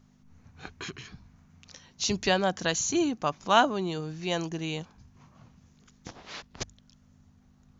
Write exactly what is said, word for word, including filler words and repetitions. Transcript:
Чемпионат России по плаванию в Венгрии.